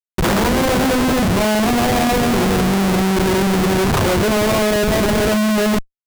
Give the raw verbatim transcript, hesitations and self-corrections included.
خدا